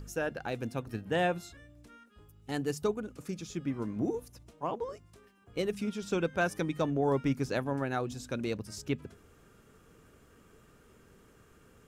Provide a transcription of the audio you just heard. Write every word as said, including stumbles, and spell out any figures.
said, I've been talking to the devs, and this token feature should be removed, probably, in the future, so the pass can become more O P, because everyone right now is just going to be able to skip the